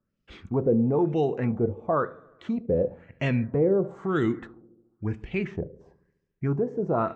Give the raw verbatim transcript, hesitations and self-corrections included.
with a noble and good heart keep it and bear fruit with patience. You know, this is a,